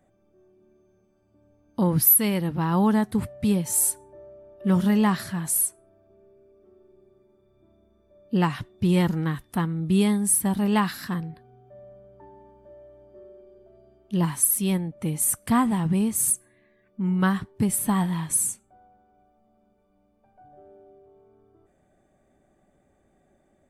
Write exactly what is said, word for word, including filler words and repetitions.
Observa ahora tus pies, los relajas. Las piernas también se relajan. Las sientes cada vez más pesadas.